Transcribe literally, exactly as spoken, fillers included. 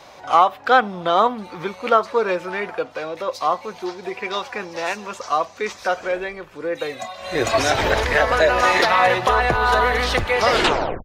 आपका नाम बिल्कुल आपको रेजोनेट करता है, मतलब आपको जो भी दिखेगा उसका नैन बस आप पे स्टक रह जाएंगे पूरे टाइम।